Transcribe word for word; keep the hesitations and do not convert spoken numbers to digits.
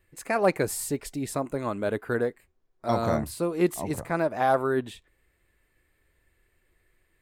It's got like a sixty something on Metacritic. Okay. Um, so it's okay. it's kind of average.